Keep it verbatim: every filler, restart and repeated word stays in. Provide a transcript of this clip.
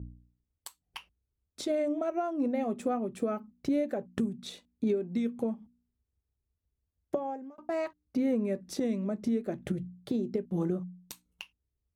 Ceng ma rangine ochwak ochwak tye ka tuc i odiko. Pol mapek tye i nget ceng ma tye ka tuc ki ite polo.